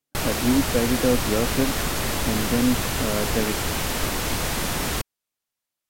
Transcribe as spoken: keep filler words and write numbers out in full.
But you try it out yourself and then uh, tell it.